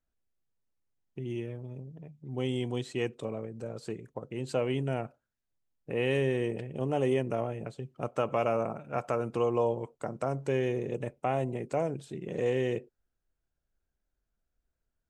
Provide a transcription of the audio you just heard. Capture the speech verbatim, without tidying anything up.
Y eh, muy, muy cierto, la verdad, sí. Joaquín Sabina eh, es una leyenda, vaya, sí. Hasta para, hasta dentro de los cantantes en España y tal, sí. eh,